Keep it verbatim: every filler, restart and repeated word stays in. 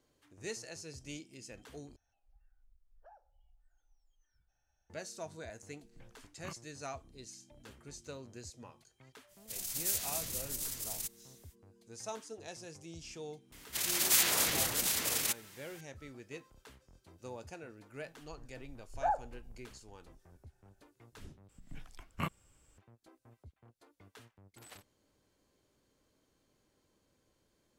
This S S D is an O E The best software I think to test this out is the Crystal DiskMark, and here are the results. The Samsung S S D show clearly performance and I'm very happy with it, though I kinda regret not getting the five hundred gigs one.